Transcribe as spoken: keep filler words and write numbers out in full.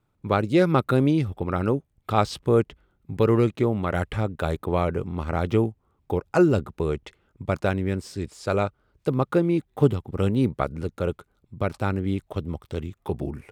واریٛاہ مقٲمی حکمرانو، خاص پٲٹھۍ بروڈا کٮ۪و مراٹھا گائیکواڑ مہاراجو، کوٚر الگ پٲٹھۍ برطانویَن سۭتۍ صلح تہٕ مقٲمی خۄد حکمرٲنی بدلہٕ کٔرٕکھ برطانوی خۄد مۄختاری قبوٗل۔